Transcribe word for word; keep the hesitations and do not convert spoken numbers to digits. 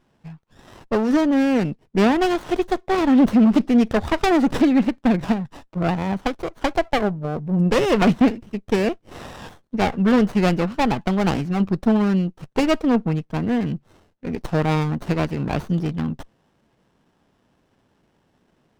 어 우선은 '내 아내가 살이 쪘다.'라는 제목이 뜨니까 화가 나서 클릭을 했다가 '와 살 쪘 살 쪘다고 뭐 뭔데?' 막 이렇게 그러니까 물론 제가 인제 화가 났던 건 아니지만 보통은 댓글 같은 걸 보니까는 이렇게 저랑 제가 지금 말씀드리는